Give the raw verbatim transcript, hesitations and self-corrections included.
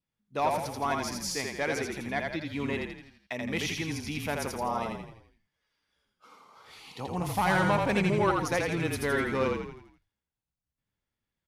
The offensive line is in sync. That is a connected unit, and Michigan's defensive line, you don't want to fire them up anymore because that unit's very good.